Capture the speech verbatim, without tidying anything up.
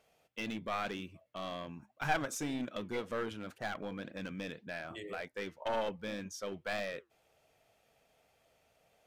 anybody. Um, I haven't seen a good version of Catwoman in a minute now. Yeah. Like they've all been so bad.